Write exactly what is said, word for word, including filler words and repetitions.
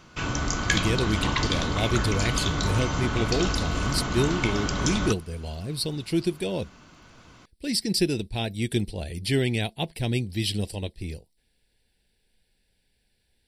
Together we can put our love into action to help people of all kinds build or rebuild their lives on the truth of God. Please consider the part you can play during our upcoming Vision-a-thon appeal.